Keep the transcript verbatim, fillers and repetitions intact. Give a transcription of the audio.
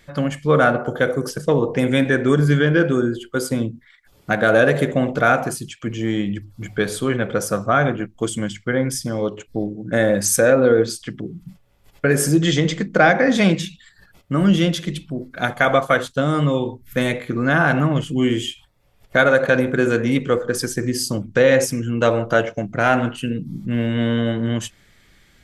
tão explorada, porque é aquilo que você falou, tem vendedores e vendedores. Tipo assim, a galera que contrata esse tipo de, de, de pessoas, né, para essa vaga de Customer Experience ou tipo é, sellers, tipo, precisa de gente que traga gente, não gente que tipo acaba afastando ou tem aquilo, né? Ah, não, os, os caras daquela empresa ali para oferecer serviço são péssimos, não dá vontade de comprar, não, te, não, não